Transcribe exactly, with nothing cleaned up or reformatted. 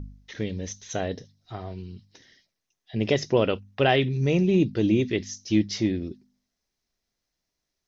extremist side, um, and it gets brought up, but I mainly believe it's due to